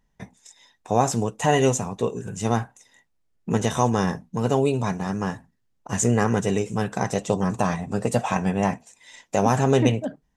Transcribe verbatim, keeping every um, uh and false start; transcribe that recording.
เพราะว่าสมมติถ้าไดโนเสาร์ตัวอื่นใช่ป่ะมันจะเข้ามามันก็ต้องวิ่งผ่านน้ำมาอ่ะซึ่งน้ำอาจจะลึกมันก็อาจจะจมน้ำตายมันก็จะผ่านไปไม่ได้แต่ว่าถ้ามันเป็น